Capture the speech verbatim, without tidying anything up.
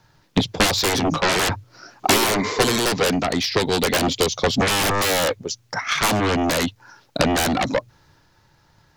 his poor season career. I'm fully loving that he struggled against us because Noah was hammering me, and then I've got